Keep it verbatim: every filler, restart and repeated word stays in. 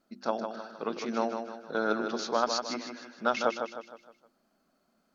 i tą rodziną Lutosławskich. Nasza